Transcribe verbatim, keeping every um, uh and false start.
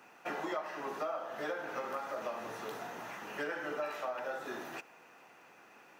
Bu yaxşılıqda belə bir hörmət qazanması, belə gözəl şahidəsi